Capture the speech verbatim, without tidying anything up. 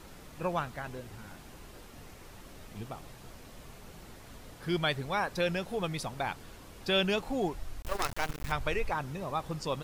ระหว่างการเดินทางหรือเปล่าคือหมายถึงว่าเจอเนื้อคู่มันมีสองแบบเจอเนื้อคู่ระหว่างการทางไปด้วยกันนึกออกว่าคนโสด